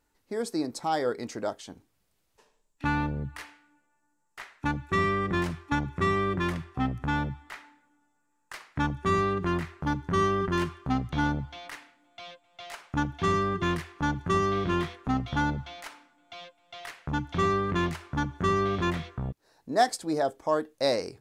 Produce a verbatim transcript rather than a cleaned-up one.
Here's the entire introduction. Next, we have part A.